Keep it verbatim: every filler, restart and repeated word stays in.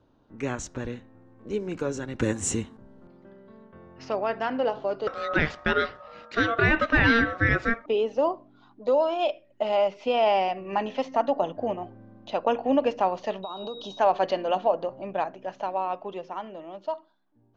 Gaspare, dimmi cosa ne pensi. Sto guardando la foto di Gaspare, peso dove eh, si è manifestato qualcuno, cioè qualcuno che stava osservando chi stava facendo la foto, in pratica stava curiosando, non lo so.